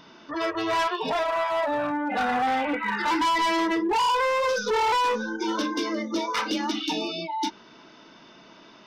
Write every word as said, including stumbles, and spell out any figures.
Maybe I'm here, somebody knows you. You do it with your hair.